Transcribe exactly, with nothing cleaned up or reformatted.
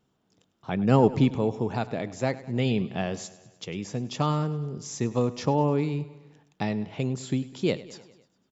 I know people who have the exact name as Jason Chan, Siva Choi, and Heng Swee Keat.